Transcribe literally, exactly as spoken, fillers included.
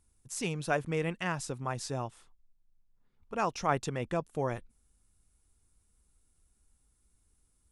It seems I've made an ass of myself, but I'll try to make up for it.